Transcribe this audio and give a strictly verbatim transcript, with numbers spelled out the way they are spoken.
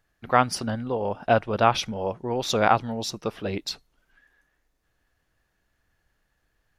and grandson-in-law, Edward Ashmore, were also admirals of the fleet.